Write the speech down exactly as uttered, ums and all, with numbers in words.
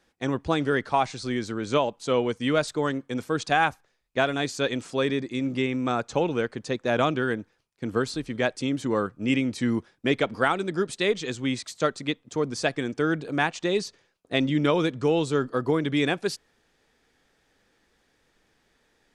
and we're playing very cautiously as a result. So with the U S scoring in the first half, got a nice uh, inflated in-game uh, total there, could take that under. And conversely, if you've got teams who are needing to make up ground in the group stage as we start to get toward the second and third match days, and you know that goals are, are going to be an emphasis,